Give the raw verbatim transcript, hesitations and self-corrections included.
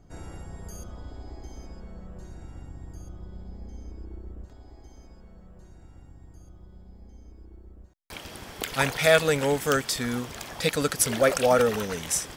I'm paddling over to take a look at some white water lilies.